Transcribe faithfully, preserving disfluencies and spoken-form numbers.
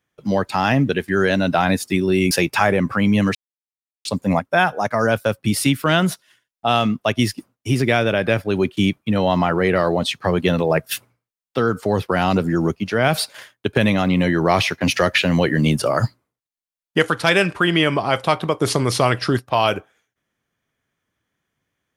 more time. But if you're in a dynasty league, say tight end premium or something like that, like our F F P C friends, um, like he's he's a guy that I definitely would keep, you know, on my radar once you probably get into like third, fourth round of your rookie drafts, depending on, you know, your roster construction and what your needs are. Yeah, for tight end premium, I've talked about this on the Sonic Truth Pod.